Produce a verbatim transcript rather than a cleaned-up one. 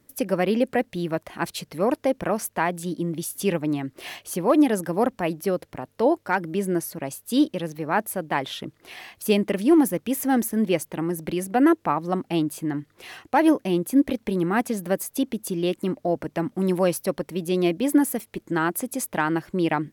говорили про пивот, а в четвертой про стадии инвестирования. Сегодня разговор пойдет про то, как бизнесу расти и развиваться дальше. Все интервью мы записываем с инвестором из Брисбена Павлом Энтином. Павел Энтин – предприниматель с двадцатипятилетним опытом. У него есть опыт ведения бизнеса в пятнадцати странах мира.